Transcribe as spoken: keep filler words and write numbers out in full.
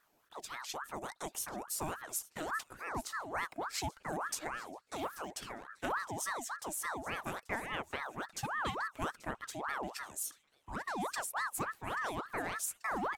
Attention for the excellent service and quality workmanship on time. Every time it is easy to see whether you have value to any property managers. Whether you just need some value for us or